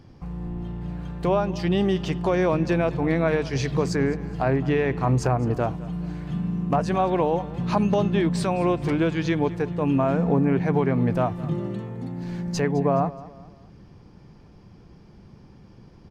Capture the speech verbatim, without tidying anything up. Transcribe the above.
또한 주님이 기꺼이 언제나 동행하여 주실 것을 알기에 감사합니다. 마지막으로 한 번도 육성으로 들려주지 못했던 말 오늘 해보렵니다. 재구가